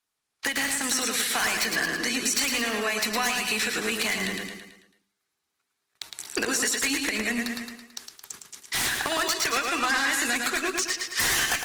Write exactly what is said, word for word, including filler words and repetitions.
They'd had some sort of fight, and uh, he was taking her away to Waiheke for the weekend, and there was this beeping, and I wanted to open my eyes, and I couldn't. I